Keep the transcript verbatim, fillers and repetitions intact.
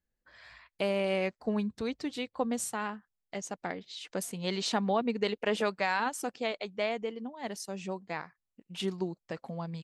é, com o intuito de começar essa parte. Tipo assim, ele chamou o amigo dele pra jogar, só que a, a ideia dele não era só jogar de luta com o amigo.